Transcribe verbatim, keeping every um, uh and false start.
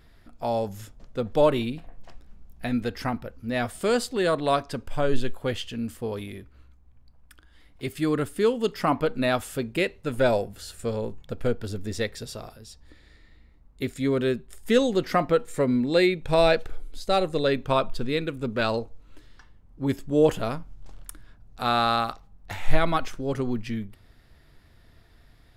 of the body and the trumpet. Now, firstly, I'd like to pose a question for you. If you were to fill the trumpet, now forget the valves for the purpose of this exercise. If you were to fill the trumpet from lead pipe, start of the lead pipe to the end of the bell with water, uh, how much water would you